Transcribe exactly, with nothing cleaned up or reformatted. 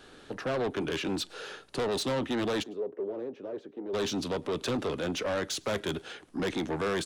Travel conditions. Total snow accumulations of up to one inch and ice accumulations of up to a tenth of an inch are expected, making for very